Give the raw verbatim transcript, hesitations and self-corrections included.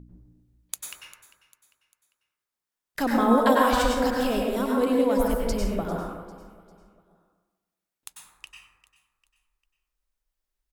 Kamau agashoka Kenya muri wa September.